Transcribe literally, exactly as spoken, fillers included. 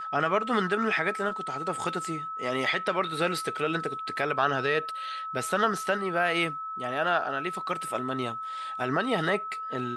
انا برضو من ضمن الحاجات اللي انا كنت حاططها في خططي، يعني حته برضو زي الاستقلال اللي انت كنت بتتكلم عنها ديت. بس انا مستني بقى ايه، يعني انا انا ليه فكرت في المانيا؟ المانيا هناك